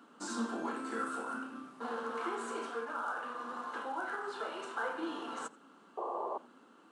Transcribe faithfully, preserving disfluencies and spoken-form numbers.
Simple way to care for it. This is Bernard, the boy who was raised by bees.